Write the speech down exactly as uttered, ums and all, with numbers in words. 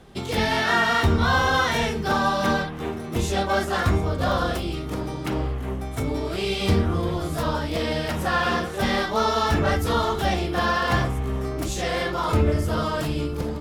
که اما انگار میشه بازم خدایی بود تو این روزای تلخ غربت و غیبت، میشه ما رضایی بود.